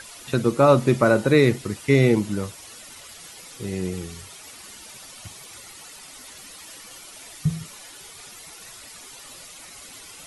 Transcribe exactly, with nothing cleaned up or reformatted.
haya tocado T para tres, por ejemplo. Eh,